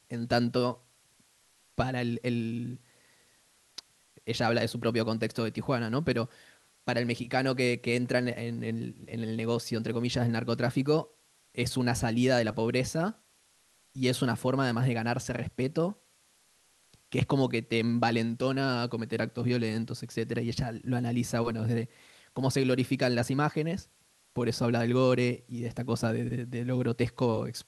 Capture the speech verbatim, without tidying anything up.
en tanto para el, el... Ella habla de su propio contexto de Tijuana, ¿no? Pero para el mexicano que, que entra en, en, el, en el negocio, entre comillas, del narcotráfico, es una salida de la pobreza y es una forma además de ganarse respeto, que es como que te envalentona a cometer actos violentos, etcétera. Y ella lo analiza, bueno, desde cómo se glorifican las imágenes, por eso habla del gore y de esta cosa de, de, de lo grotesco ex,